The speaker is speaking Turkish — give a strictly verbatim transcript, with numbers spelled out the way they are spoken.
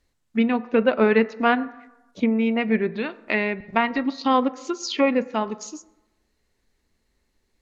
Bir noktada öğretmen kimliğine bürüdü. Eee, bence bu sağlıksız, şöyle sağlıksız